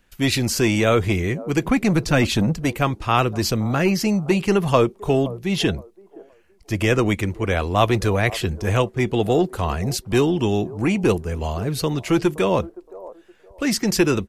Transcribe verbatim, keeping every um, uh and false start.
Vision C E O here with a quick invitation to become part of this amazing beacon of hope called Vision. Together we can put our love into action to help people of all kinds build or rebuild their lives on the truth of God. Please consider the